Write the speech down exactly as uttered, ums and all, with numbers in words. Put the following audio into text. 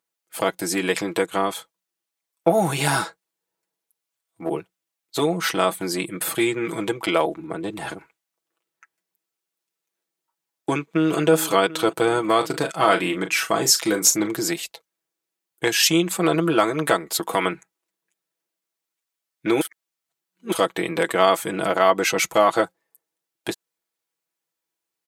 fragte sie lächelnd der Graf. »Oh ja.« »Wohl, so schlafen Sie im Frieden und im Glauben an den Herrn.« Unten an der Freitreppe wartete Ali mit schweißglänzendem Gesicht. Er schien von einem langen Gang zu kommen. »Nun?« fragte ihn der Graf in arabischer Sprache.